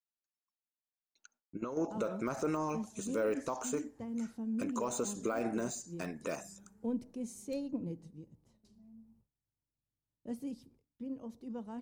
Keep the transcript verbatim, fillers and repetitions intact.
Note that methanol is very toxic and causes blindness and death. Und gesegnet wird. Also ich bin oft überrascht.